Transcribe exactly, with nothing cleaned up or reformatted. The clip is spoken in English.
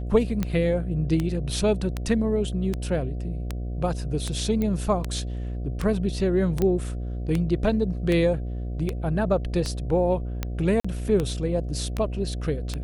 Quaking Hare indeed observed a timorous neutrality, but the Socinian fox, the Presbyterian wolf, the Independent bear, the Anabaptist boar glared fiercely at the spotless creature.